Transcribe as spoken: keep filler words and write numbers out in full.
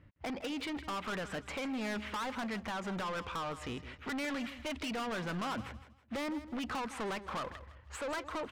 An agent offered us a ten-year, five hundred thousand dollars policy for nearly fifty dollars a month. Then we called SelectQuote. SelectQuote